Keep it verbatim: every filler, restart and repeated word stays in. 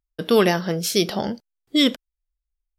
度量衡系统，日本